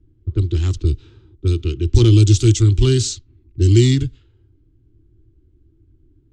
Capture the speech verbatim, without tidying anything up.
them to have to, the, the, they put a legislature in place, they lead,